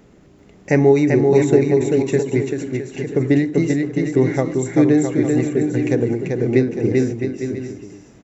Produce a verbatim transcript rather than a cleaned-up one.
M O E will also implement teachers with capabilities to help students with different academic abilities.